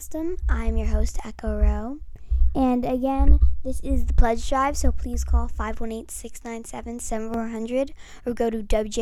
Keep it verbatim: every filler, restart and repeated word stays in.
system. I'm your host, Echo Rowe. And again, this is the pledge drive, so please call five one eight, six nine seven, seven four zero zero or go to W J